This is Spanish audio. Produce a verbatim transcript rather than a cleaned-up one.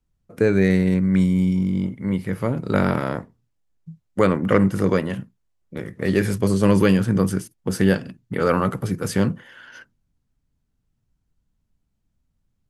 De mi, mi jefa, la, bueno, realmente es la dueña. Eh, ella y su esposo son los dueños, entonces, pues ella iba a dar una capacitación.